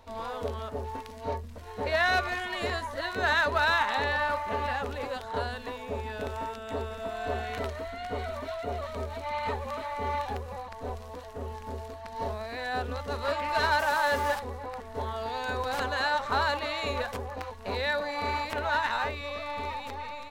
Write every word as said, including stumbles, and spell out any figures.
يا بني السبع واحد كلها بلي خالية ويا لطف القرد وانا خالية يا ويل وحي